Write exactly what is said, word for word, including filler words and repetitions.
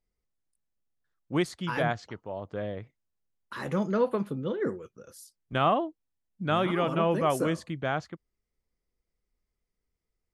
Whiskey I'm, Basketball Day. I don't know if I'm familiar with this. No? No, no you don't know don't about so. Whiskey Basketball?